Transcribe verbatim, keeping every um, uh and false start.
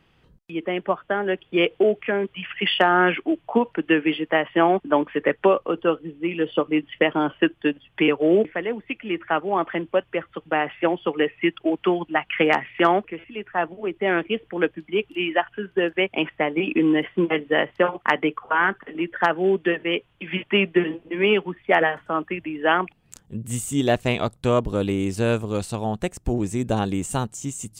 Il est important là, qu'il n'y ait aucun défrichage ou coupe de végétation. Donc, c'était pas autorisé là, sur les différents sites du Pérou. Il fallait aussi que les travaux n'entraînent pas de perturbations sur le site autour de la création. Que si les travaux étaient un risque pour le public, les artistes devaient installer une signalisation adéquate. Les travaux devaient éviter de nuire aussi à la santé des arbres. D'ici la fin octobre, les œuvres seront exposées dans les sentiers situés